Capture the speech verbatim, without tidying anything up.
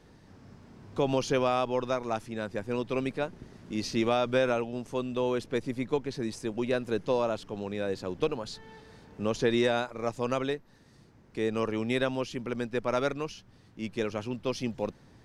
cómo se va a abordar la financiación autonómica y si va a haber algún fondo específico que se distribuya entre todas las comunidades autónomas. No sería razonable que nos reuniéramos simplemente para vernos y que los asuntos importantes